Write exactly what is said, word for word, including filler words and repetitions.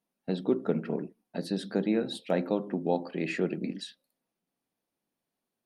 has good control, as his career strikeout-to-walk ratio reveals.